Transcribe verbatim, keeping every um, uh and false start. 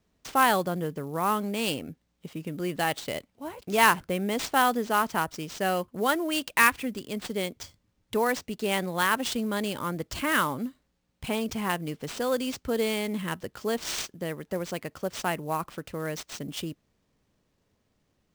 filed under the wrong name, if you can believe that shit. What? Yeah, they misfiled his autopsy. So one week after the incident, Doris began lavishing money on the town, paying to have new facilities put in, have the cliffs, there, there was like a cliffside walk for tourists and cheap